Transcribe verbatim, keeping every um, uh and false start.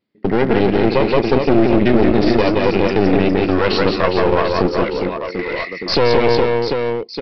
The derivative is also something we can do in this step that can make the rest of the puzzle a lot simpler. So, so, so, so